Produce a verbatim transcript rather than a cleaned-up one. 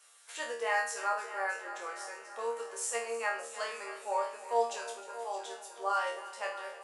After the dance and other grand rejoicings, both of the singing and the flaming forth, effulgence with effulgence, blithe and tender,